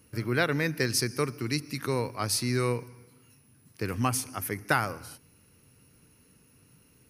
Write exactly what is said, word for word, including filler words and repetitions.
Particularmente el sector turístico ha sido de los más afectados.